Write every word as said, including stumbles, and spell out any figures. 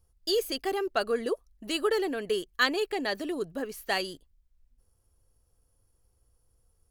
ఈ శిఖరం పగుళ్లు, దిగుడుల నుండి అనేక నదులు ఉద్భవిస్తాయి.